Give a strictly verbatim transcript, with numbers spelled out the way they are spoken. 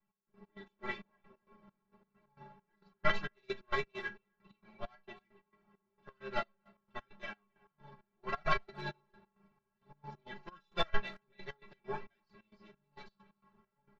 Pressure gauge right here. You can watch it. Turn it up, turn it down. What I like to do is when you're first starting it, to make everything work nice and easy, just